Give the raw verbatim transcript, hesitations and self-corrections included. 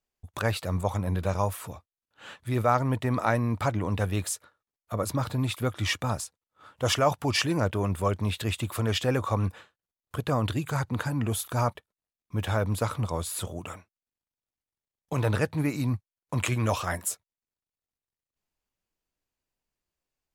Brecht am Wochenende darauf vor. Wir waren mit dem einen Paddel unterwegs, aber es machte nicht wirklich Spaß. Das Schlauchboot schlingerte und wollte nicht richtig von der Stelle kommen. Britta und Rike hatten keine Lust gehabt, mit halben Sachen rauszurudern. Und dann retten wir ihn und kriegen noch eins.